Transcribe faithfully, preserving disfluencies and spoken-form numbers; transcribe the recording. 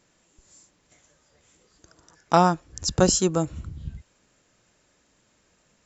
а спасибо